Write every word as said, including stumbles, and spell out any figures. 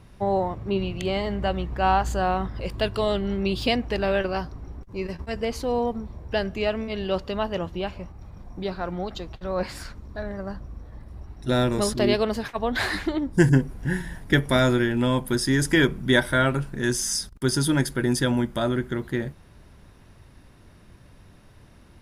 como mi vivienda, mi casa, estar con mi gente, la verdad. Y después de eso, plantearme los temas de los viajes. Viajar mucho, quiero eso, la verdad. Claro, Me gustaría sí. conocer Japón. Qué padre, no, pues sí, es que viajar es, pues es una experiencia muy padre, creo que